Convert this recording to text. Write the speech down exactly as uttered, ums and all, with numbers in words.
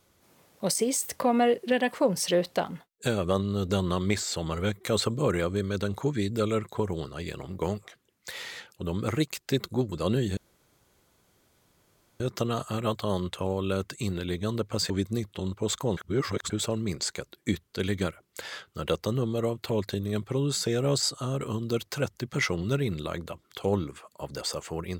Och sist kommer redaktionsrutan. Även denna midsommarvecka så börjar vi med en covid- eller corona-genomgång. Och de riktigt goda nyheterna är att antalet inneliggande covid nitton på Skånska sjukhus har minskat ytterligare. När detta nummer av taltidningen produceras är under trettio personer inlagda. tolv av dessa får inte